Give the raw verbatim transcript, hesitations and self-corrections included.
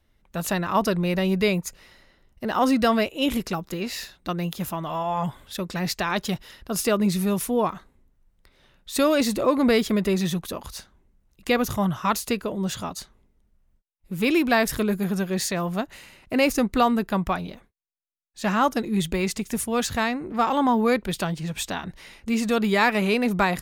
Dat zijn er altijd meer dan je denkt. En als hij dan weer ingeklapt is, dan denk je van, oh, zo'n klein staartje, dat stelt niet zoveel voor. Zo is het ook een beetje met deze zoektocht. Ik heb het gewoon hartstikke onderschat. Willy blijft gelukkig de rust zelf en heeft een plan de campagne. Ze haalt een U S B-stick tevoorschijn waar allemaal Word-bestandjes op staan, die ze door de jaren heen heeft bijgehouden.